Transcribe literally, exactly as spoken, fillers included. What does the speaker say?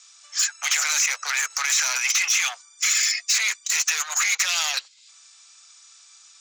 Muchas gracias por, por esa distinción. Sí, este, Mujica